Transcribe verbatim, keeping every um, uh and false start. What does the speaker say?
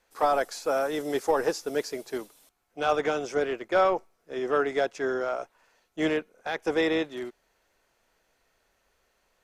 products uh, even before it hits the mixing tube. Now the gun's ready to go. You've already got your uh, unit activated. You